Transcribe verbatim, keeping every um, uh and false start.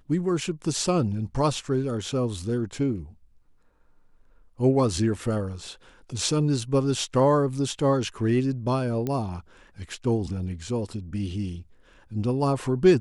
We worship the sun and prostrate ourselves thereto. O Wazir Faris, the sun is but a star of the stars created by Allah, extolled and exalted be He, and Allah forbid